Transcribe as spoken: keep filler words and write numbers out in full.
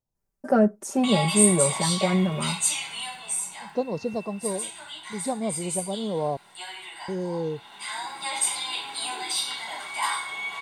这个七点是有相关的吗？跟我现在工作比较没有直接相关，因为我是